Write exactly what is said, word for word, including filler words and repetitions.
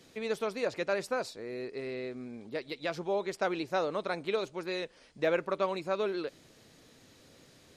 vivido estos días? ¿Qué tal estás? Eh, eh, ya, ya, ya supongo que estabilizado, ¿no? Tranquilo después de, de haber protagonizado el...